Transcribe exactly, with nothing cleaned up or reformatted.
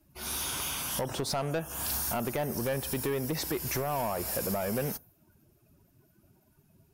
up till sander, and again we're going to be doing this bit dry at the moment.